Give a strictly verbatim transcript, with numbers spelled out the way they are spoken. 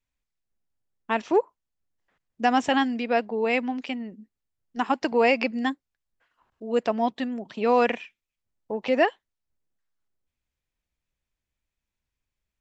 عارفه؟ ده مثلا بيبقى جواه ممكن نحط جواه جبنة وطماطم وخيار وكده.